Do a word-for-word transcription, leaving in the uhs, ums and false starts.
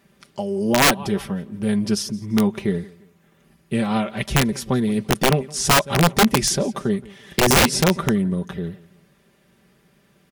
a lot different than just milk here. Yeah, I, I can't explain it, but they don't sell. I don't think they sell Korean. Is they sell Korean milk here?